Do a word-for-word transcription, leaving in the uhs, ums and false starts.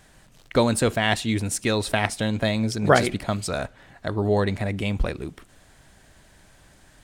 going so fast, you're using skills faster and things, and it right. just becomes a, a rewarding kind of gameplay loop.